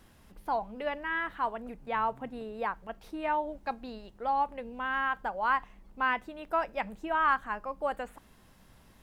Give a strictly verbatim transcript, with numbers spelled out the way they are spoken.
สองเดือนหน้าค่ะวันหยุดยาวพอดีอยากมาเที่ยวกระบี่อีกรอบนึงมากแต่ว่ามาที่นี่ก็อย่างที่ว่าค่ะก็กลัวจะ